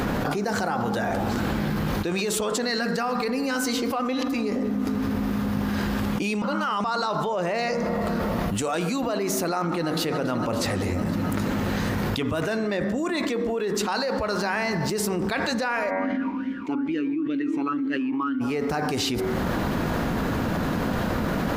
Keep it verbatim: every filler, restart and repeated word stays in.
अकीदा ख़राब हो जाएगा। तुम ये सोचने लग जाओ कि नहीं यहाँ से शिफा मिलती है। ईमान वाला वो है जो अय्यूब अलैहिस्सलाम के नक्शे कदम पर चले कि बदन में पूरे के पूरे छाले पड़ जाएं, जिस्म कट जाए, तब भी अय्यूब अलैहिस्सलाम का ईमान ये था कि शिफा